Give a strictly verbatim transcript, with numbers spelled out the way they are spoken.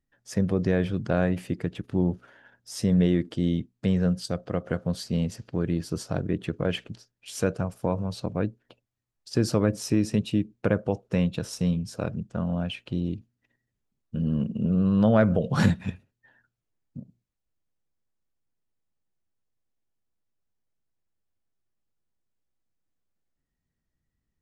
sem poder ajudar e fica, tipo, se meio que pensando sua própria consciência por isso, sabe? Tipo, acho que de certa forma só vai, você só vai se sentir prepotente assim, sabe? Então acho que hum, não é bom.